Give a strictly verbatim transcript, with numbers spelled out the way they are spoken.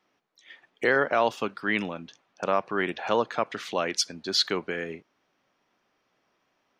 Air Alpha Greenland had operated helicopter flights in Disko Bay.